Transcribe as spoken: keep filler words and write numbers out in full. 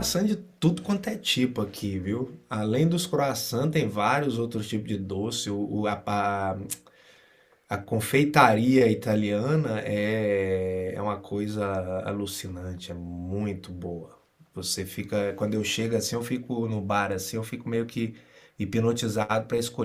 croissant de tudo quanto é tipo aqui, viu? Além dos croissants, tem vários outros tipos de doce. O, o- a, a- a confeitaria italiana é, é uma coisa alucinante, é muito boa. Você fica, quando eu chego assim, eu fico no bar assim, eu fico meio que hipnotizado para escolher